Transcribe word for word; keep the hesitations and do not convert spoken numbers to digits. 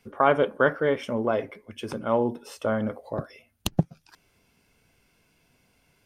The private recreational lake which is an old stone quarry.